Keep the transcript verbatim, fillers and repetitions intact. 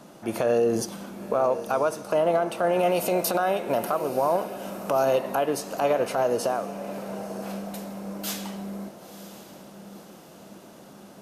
Because, well, I wasn't planning on turning anything tonight, and I probably won't, but I just, I gotta try this out.